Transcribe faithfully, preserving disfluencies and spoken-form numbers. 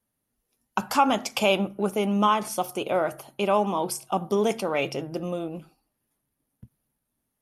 A comet came within miles of the Earth; it almost obliterated the Moon.